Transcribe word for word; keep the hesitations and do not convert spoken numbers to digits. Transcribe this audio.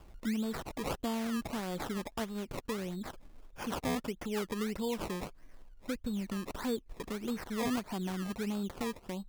in the most despairing terror she had ever experienced. She started toward the lead horses, hoping against hope that at least one of her men had remained faithful.